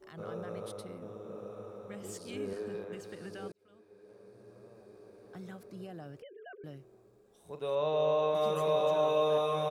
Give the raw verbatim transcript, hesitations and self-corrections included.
and I managed to rescue this bit of the dance floor. I love the yellow, blue.